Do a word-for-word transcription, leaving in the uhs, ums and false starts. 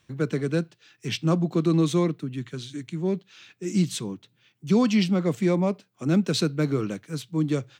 megbetegedett, és Nabukodonozor, tudjuk ez ki volt, így szólt. Gyógyítsd meg a fiamat, ha nem teszed, megöllek. Ezt mondja